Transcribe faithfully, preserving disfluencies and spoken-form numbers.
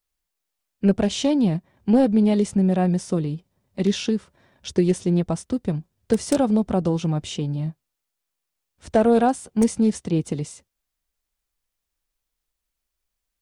На прощание мы обменялись номерами с Олей, решив, что если не поступим, то все равно продолжим общение. Второй раз мы с ней встретились.